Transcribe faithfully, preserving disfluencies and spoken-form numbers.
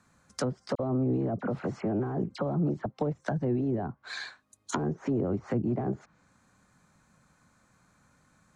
Toda mi vida profesional, todas mis apuestas de vida han sido y seguirán